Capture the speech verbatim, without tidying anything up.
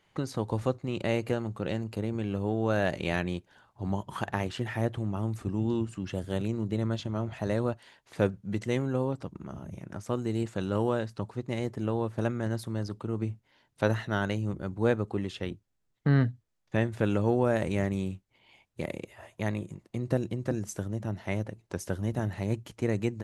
ممكن استوقفتني آية كده من القرآن الكريم اللي هو يعني هم عايشين حياتهم معاهم فلوس وشغالين والدنيا ماشية معاهم حلاوة. فبتلاقيهم اللي هو طب ما يعني أصلي ليه؟ فاللي هو استوقفتني آية اللي هو فلما نسوا ما ذكروا به فتحنا عليهم أبواب كل شيء. امم. فاهم؟ فاللي هو يعني يعني يعني انت ال- انت اللي استغنيت عن حياتك، انت استغنيت عن حاجات كتيرة جدا.